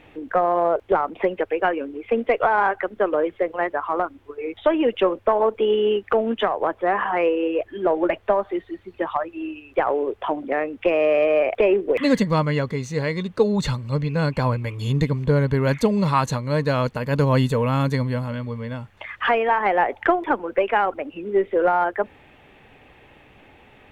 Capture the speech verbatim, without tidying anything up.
個男性就比較容易升職啦，咁就女性咧就可能會需要做多啲工作或者係努力多少少先至可以有同樣嘅機會。呢個情況係咪尤其是喺嗰啲高層嗰邊咧較為明顯啲咁多咧？譬如話中下層咧就大家都可以做啦，即係咁樣係咪會唔會咧？係啦係啦，高層會比較明顯少少啦。咁